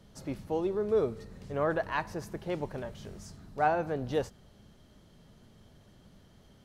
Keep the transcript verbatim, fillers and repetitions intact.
must be fully removed in order to access the cable connections, rather than just